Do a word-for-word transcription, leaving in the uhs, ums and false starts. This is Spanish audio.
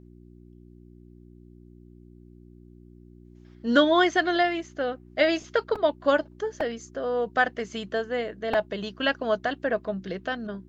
No, esa no la he visto. He visto como cortos, he visto partecitas de, de la película como tal, pero completa no.